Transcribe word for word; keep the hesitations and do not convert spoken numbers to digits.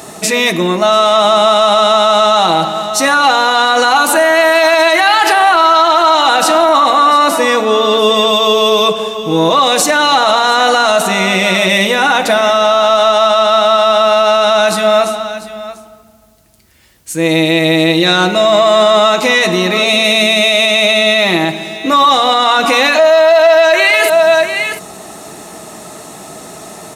西贡啦，下拉塞呀查小塞我，我下拉塞呀查小塞呀诺开的人，诺开。